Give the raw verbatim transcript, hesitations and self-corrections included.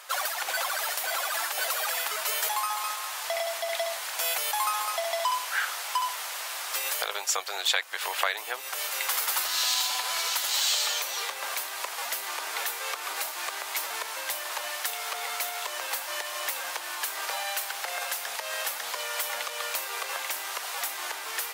That'd have been something to check before fighting him.